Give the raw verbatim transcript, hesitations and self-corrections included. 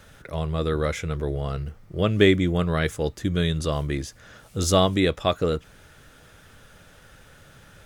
on Mother Russia number one. One baby, one rifle, two million zombies. A zombie apocalypse.